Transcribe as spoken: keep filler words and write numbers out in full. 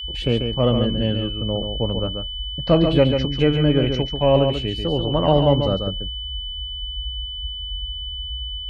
şey para mevzusunu o konuda. E, tabii ki yani çok cebime göre çok pahalı bir şeyse o zaman almam zaten.